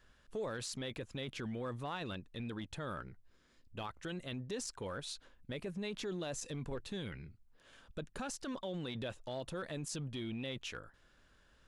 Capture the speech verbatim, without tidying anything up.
Force maketh nature more violent in the return. Doctrine and discourse maketh nature less importune. But custom only doth alter and subdue nature.